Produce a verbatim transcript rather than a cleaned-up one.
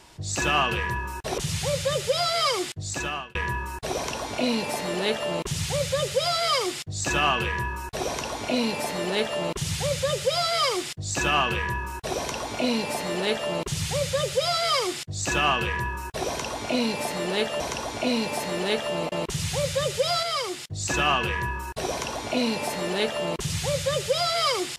Solid. It's a gift! Solid. It's liquid. It's a gift! Solid. It's liquid. It's a gift! Solid. It's liquid. It's a gift! Solid. It's liquid. It's liquid. It's a gift! Solid. It's liquid. It's a gift!